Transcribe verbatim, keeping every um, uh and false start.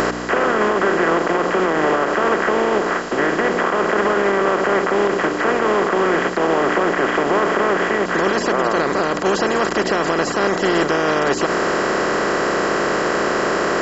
مولوي صاحب محترم، په اوسني وخت کې چې افغانستان کې د اسلام